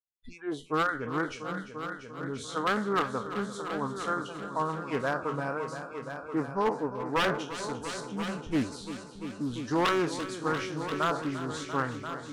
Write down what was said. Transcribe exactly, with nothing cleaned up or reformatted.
Petersburg and Richmond, and the surrender of the principal insurgent army of Appomattox give hope of a righteous and speedy peace, whose joyous expression cannot be restrained.